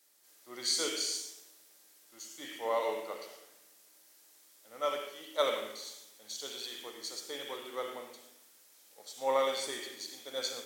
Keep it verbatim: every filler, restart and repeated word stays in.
to research, to speak for our own culture. And another key element and strategy for the sustainable development of small island states is international